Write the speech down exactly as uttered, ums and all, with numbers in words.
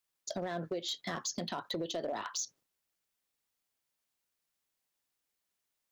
around which apps can talk to which other apps.